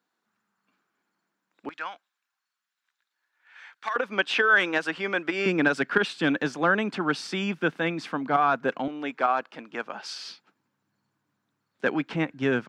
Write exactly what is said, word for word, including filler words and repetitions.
We don't. Part of maturing as a human being and as a Christian is learning to receive the things from God that only God can give us, that we can't give